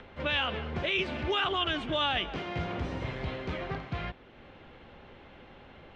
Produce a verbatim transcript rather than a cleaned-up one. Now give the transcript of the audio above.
Bound. He's well on his way.